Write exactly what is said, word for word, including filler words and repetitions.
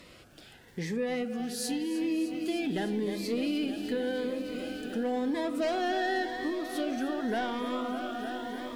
Je vais vous citer la musique que l'on avait pour ce jour-là.